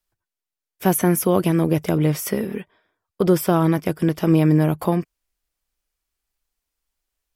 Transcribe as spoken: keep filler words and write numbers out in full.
Fast sen såg han nog att jag blev sur och då sa han att jag kunde ta med mig några kompisar.